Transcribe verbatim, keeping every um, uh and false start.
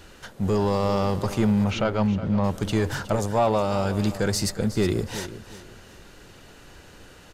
было плохим шагом на пути развала Великой Российской империи.